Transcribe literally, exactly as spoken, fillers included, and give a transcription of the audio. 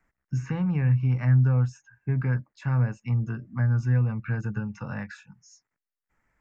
The same year he endorsed Hugo Chavez in the Venezuelan presidential elections.